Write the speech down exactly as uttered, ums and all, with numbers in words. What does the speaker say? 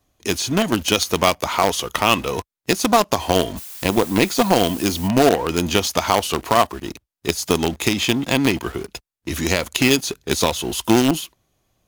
It's never just about the house or condo. It's about the home. And what makes a home is more than just the house or property. It's the location and neighborhood. If you have kids, it's also schools,